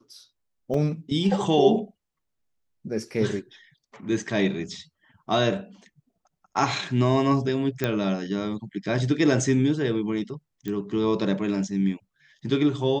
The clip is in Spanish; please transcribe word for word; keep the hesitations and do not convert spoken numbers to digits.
Un hijo de Skyrim. de Skyrim. A ver, ah, no, no tengo muy claro, la verdad, ya es complicado. Siento que el Lancet Mew sería muy bonito. Yo creo que votaría por el Lancet Mew. Siento que el juego